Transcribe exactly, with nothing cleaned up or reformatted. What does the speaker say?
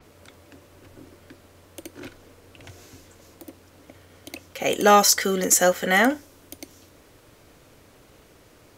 Okay, last coolant cell for now.